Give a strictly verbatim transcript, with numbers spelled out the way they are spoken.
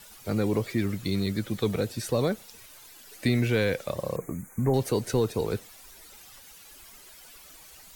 na neurochirurgii niekde tuto v Bratislave. S tým, že uh, bolo cel, celotelové